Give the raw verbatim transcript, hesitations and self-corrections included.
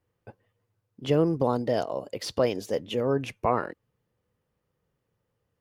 Joan Blondell explains that George Barnes